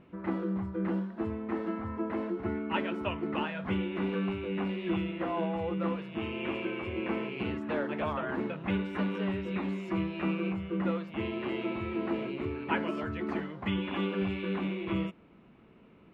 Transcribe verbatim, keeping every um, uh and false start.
I got stung by a bee. Oh, those bees, they're I darn nuisances, you see. Those bees. I'm allergic to bees.